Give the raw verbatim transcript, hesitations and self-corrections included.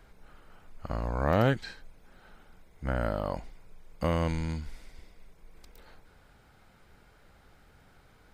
All right. Now, um,